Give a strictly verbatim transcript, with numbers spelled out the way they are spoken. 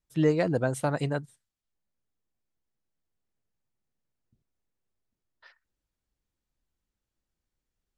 misafirliğe gel de ben sana inat.